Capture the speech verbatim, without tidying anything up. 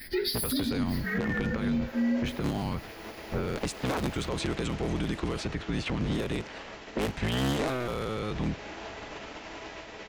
parce que c'est en, en pleine période justement euh, estivale, donc ce sera aussi l'occasion pour vous de découvrir cette exposition, d'y aller. Et puis euh, donc